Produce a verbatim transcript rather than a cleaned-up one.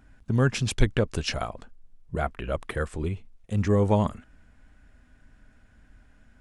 The merchants picked up the child, wrapped it up carefully, and drove on.